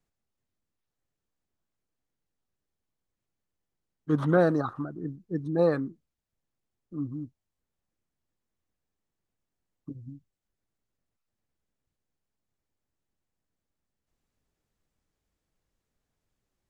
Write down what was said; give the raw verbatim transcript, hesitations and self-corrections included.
ادمان يا احمد، إد- ادمان. مهم. مهم.